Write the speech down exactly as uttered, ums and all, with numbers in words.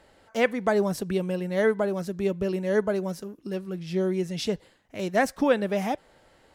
Everybody wants to be a millionaire. Everybody wants to be a billionaire. Everybody wants to live luxurious and shit. Hey, that's cool. And if it happens,